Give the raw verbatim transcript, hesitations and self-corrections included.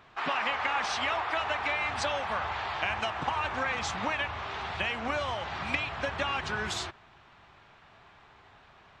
Higashioka, the game's over. And the Padres win it. They will meet the Dodgers.